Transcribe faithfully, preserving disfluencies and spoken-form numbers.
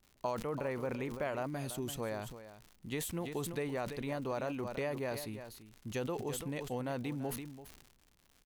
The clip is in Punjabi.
ਆਟੋ ਡਰਾਈਵਰ ਲਈ ਭੈੜਾ ਮਹਿਸੂਸ ਹੋਇਆ, ਜਿਸ ਨੂੰ ਉਸ ਦੇ ਯਾਤਰੀਆਂ ਦੁਆਰਾ ਲੁੱਟਿਆ ਗਿਆ ਸੀ ਜਦੋਂ ਉਸ ਨੇ ਉਹਨਾਂ ਦੀ ਮੁਫਤ